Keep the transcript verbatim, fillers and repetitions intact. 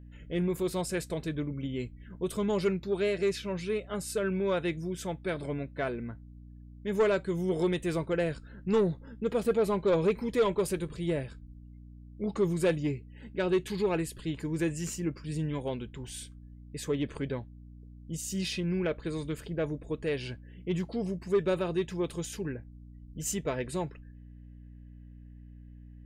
et il me faut sans cesse tenter de l'oublier. Autrement, je ne pourrais réchanger un seul mot avec vous sans perdre mon calme. Mais voilà que vous vous remettez en colère. Non, ne partez pas encore, écoutez encore cette prière. Où que vous alliez, gardez toujours à l'esprit que vous êtes ici le plus ignorant de tous, et soyez prudent. Ici, chez nous, la présence de Frida vous protège, et du coup, vous pouvez bavarder tout votre saoul. Ici, par exemple,